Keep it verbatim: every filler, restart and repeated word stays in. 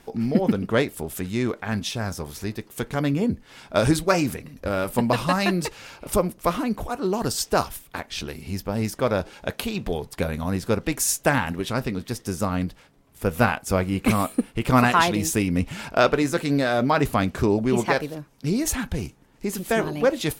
more than grateful for you and Shaz, obviously, to, for coming in. Uh, who's waving uh, from behind, from behind quite a lot of stuff. Actually, he's he's got a, a keyboard going on. He's got a big stand, which I think was just designed for that, so he can't he can't actually see me. Uh, but he's looking uh, mighty fine, cool. We he's will happy get. Though. He is happy. He's a very. Where did you